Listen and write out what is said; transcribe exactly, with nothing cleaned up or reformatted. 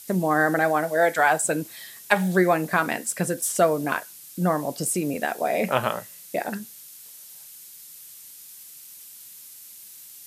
I'm warm and I want to wear a dress, and everyone comments because it's so not normal to see me that way. Uh-huh. Yeah.